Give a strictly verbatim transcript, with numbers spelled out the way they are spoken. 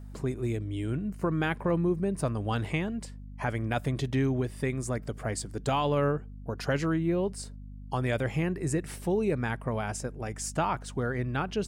completely immune from macro movements on the one hand, having nothing to do with things like the price of the dollar or treasury yields. On the other hand, is it fully a macro asset like stocks, wherein not just